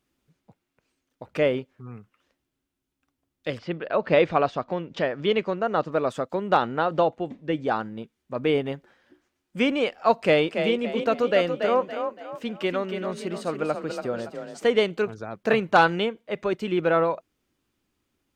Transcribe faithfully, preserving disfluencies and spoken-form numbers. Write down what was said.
Ok? Mm. E il, ok, fa la sua con- cioè viene condannato per la sua condanna dopo degli anni, va bene? Vieni, ok, okay vieni okay, buttato, vieni dentro, dentro finché, finché non, non, non si risolve, risolve la questione. La questione. Stai dentro esatto. trenta anni e poi ti liberano